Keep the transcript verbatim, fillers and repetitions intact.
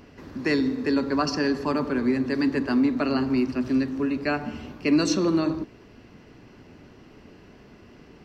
del, de lo que va a ser el foro, pero evidentemente también para las administraciones públicas, que no solo nos